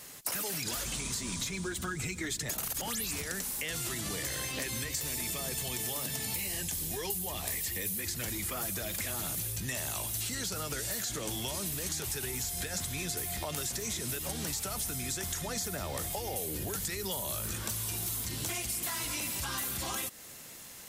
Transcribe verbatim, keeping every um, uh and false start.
W I K Z Chambersburg, Hagerstown. On the air everywhere at Mix ninety-five point one and worldwide at mix ninety-five dot com. Now, here's another extra long mix of today's best music on the station that only stops the music twice an hour, all workday long. Mix ninety-five point one.